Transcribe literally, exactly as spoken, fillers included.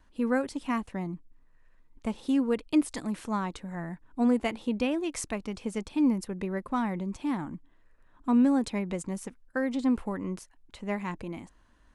He wrote to Catherine that he would instantly fly to her, only that he daily expected his attendance would be required in town, on military business of urgent importance to their happiness.